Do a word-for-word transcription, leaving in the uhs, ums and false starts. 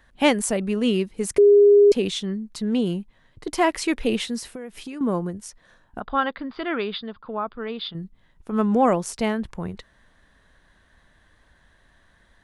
Hence, I believe his invitation to me to tax your patience for a few moments upon a consideration of cooperation from a moral standpoint.